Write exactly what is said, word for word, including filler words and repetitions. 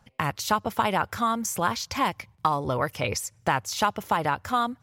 at shopify.com slash tech, all lowercase. That's shopify.com